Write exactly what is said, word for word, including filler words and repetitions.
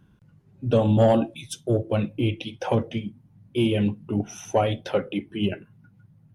The mall is open eight thirty A M to five thirty P M